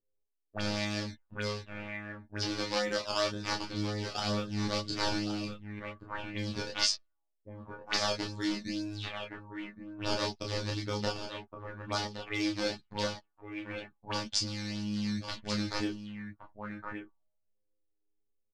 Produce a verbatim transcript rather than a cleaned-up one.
The minor island, the island loves do this. I've been reading, I've been reading, I don't know where to go now. My favorite, favorite, one, two, one, two, one, two.